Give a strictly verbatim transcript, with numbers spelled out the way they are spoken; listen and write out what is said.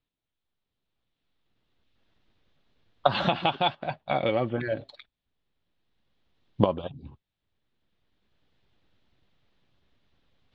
Vabbè, vabbè.